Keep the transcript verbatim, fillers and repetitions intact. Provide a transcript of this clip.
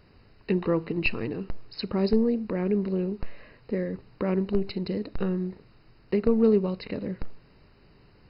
and broken china. Surprisingly, brown and blue, they're brown and blue tinted. Um, they go really well together.